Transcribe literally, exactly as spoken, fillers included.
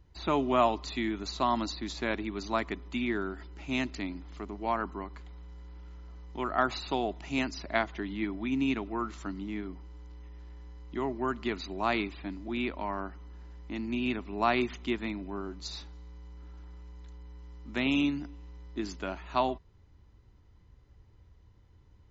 so well to the psalmist who said he was like a deer panting for the water brook. Lord, our soul pants after you. We need a word from you. Your word gives life, and we are in need of life-giving words. Vain is the help